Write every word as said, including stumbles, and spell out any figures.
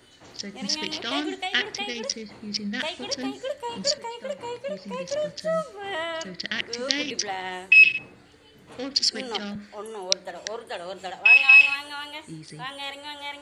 So it can be switched on, activated using that button, and switched off using this button. So to activate, or to switch off, easy.